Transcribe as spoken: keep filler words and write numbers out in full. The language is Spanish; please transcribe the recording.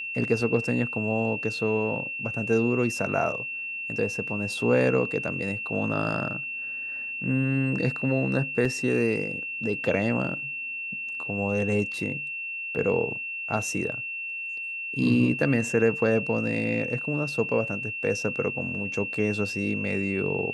El queso costeño es como queso bastante duro y salado. Entonces se pone suero, que también es como una, mm, es como una especie de, de crema, como de leche, pero ácida. Y Ujú. también se le puede poner, es como una sopa bastante espesa, pero con mucho queso así medio